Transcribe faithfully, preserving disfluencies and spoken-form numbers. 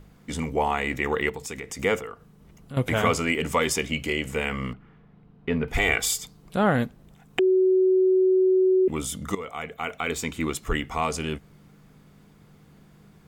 reason why they were able to get together. Okay. Because of the advice that he gave them in the past. All right. Was good. I, I, I just think he was pretty positive.